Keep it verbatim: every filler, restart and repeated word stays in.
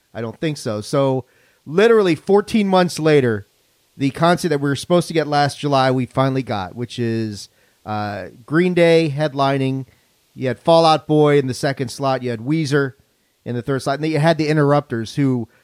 I don't think so. So literally fourteen months later, the concert that we were supposed to get last July, we finally got, which is uh, Green Day headlining. You had Fall Out Boy in the second slot. You had Weezer in the third slot. And then you had the Interrupters, who